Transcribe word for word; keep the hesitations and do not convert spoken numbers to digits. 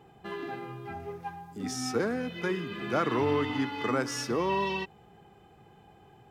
И с этой дороги просек